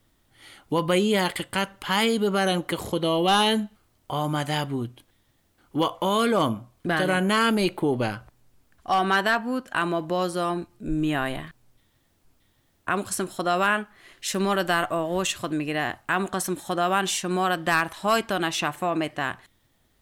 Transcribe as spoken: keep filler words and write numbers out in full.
و به این حقیقت پی ببرن که خداوند آمده بود و عالم ترا نمیکوبه. آمده بود اما بازم میآید. ام قسم خداوند شما را در آغوش خود میگیره. ام قسم خداوند شما را دردهایتان شفا میده.